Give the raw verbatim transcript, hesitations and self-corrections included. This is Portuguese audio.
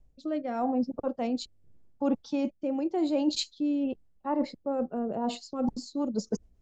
muito legal, muito importante, porque tem muita gente que, cara, eu, fico, eu acho isso um absurdo, as pessoas